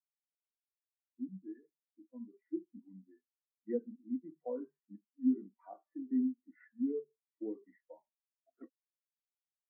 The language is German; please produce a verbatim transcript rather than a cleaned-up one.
Hunde, besonders Schützenhunde, werden ebenfalls mit ihrem passenden Geschirr vorgespannt.